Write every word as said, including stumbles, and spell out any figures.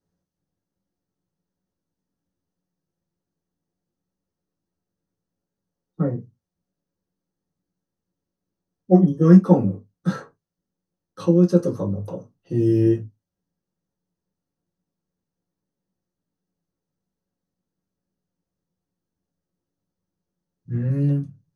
はい。お、意外かも。かぼちゃとかもか。へえ。うーん。